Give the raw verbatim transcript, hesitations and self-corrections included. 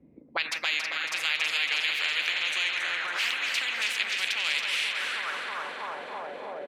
went to buy a toy designer that I go to for everything, and I was like, how do we turn this into a toy?